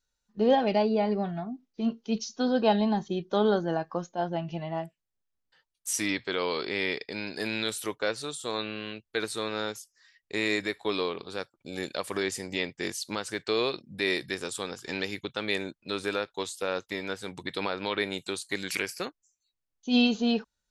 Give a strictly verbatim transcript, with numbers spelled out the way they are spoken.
Debe de haber ahí algo, ¿no? Qué, qué chistoso que hablen así todos los de la costa, o sea, en general. Sí, pero eh, en, en nuestro caso son personas eh, de color, o sea, le- afrodescendientes, más que todo de, de esas zonas. En México también los de la costa tienden a ser un poquito más morenitos que el resto. Sí, sí,